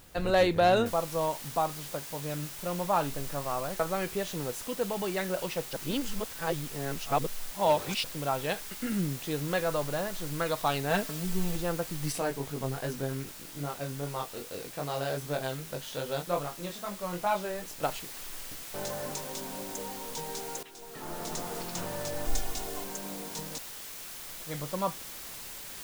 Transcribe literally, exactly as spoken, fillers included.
M-Label bardzo, bardzo, że tak powiem, promowali ten kawałek. Sprawdzamy pierwszy numer. Skute Bobo i Jangle osiadł O, w takim razie, czy jest mega dobre, czy jest mega fajne. Nigdy nie widziałem takich dislike'ów chyba na S B M, na S B M, kanale S B M, tak szczerze. Dobra, nie czytam komentarzy, sprawdźmy. Nie, bo to ma